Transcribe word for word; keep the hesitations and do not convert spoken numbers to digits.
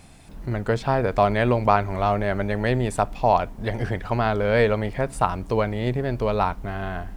มันก็ใช่แต่ตอนนี้โรงพยาบาลของเราเนี่ยมันยังไม่มีซัพพอร์ตอย่างอื่นเข้ามาเลยเรามีแค่สามตัวนี้ที่เป็นตัวหลักนะ